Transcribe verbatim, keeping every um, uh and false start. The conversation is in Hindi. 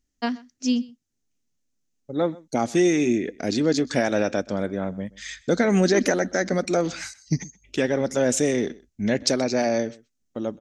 जी। मतलब काफी अजीब अजीब ख्याल आ जाता है तुम्हारे दिमाग में। तो खैर मुझे क्या लगता है कि मतलब कि अगर मतलब ऐसे नेट चला जाए, मतलब